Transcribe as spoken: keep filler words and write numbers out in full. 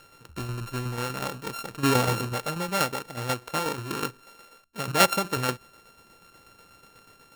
in the dream or now, just like realizing that, oh my god, like, I have power here. And that's something that